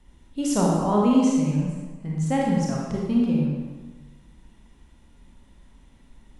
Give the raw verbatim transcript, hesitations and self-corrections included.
He saw all these things and set himself to thinking.